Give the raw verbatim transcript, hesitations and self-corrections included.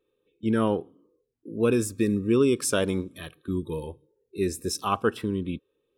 You know, what has been really exciting at Google is this opportunity